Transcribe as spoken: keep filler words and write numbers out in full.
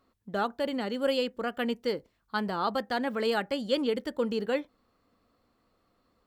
டாக்டரின் அறிவுரையை புறக்கணித்து அந்த ஆபத்தான விளையாட்டை ஏன் எடுத்துக் கொண்டீர்கள்?